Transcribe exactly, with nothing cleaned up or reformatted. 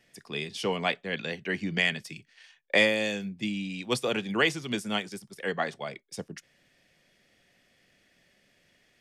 basically, and showing like their their humanity. And the what's the other thing? The racism is not existent because everybody's white except for